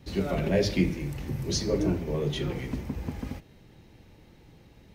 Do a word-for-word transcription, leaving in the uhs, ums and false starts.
जो फाइनलाइज की थी उसी वक्त हमको बहुत अच्छी लगी थी।